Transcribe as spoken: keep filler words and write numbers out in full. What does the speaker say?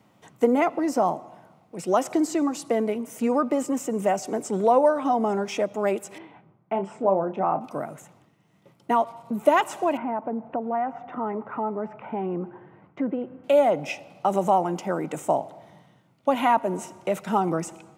The net result was less consumer spending, fewer business investments, lower home ownership rates, and slower job growth. Now, that's what happened the last time Congress came to the edge of a voluntary default. What happens if Congress